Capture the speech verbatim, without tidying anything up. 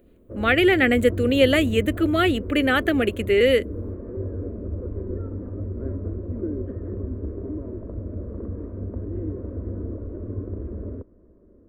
மழையில நனைஞ்ச துணியெல்லாம் எதுக்குமா இப்படி நாத்தம் அடிக்குது?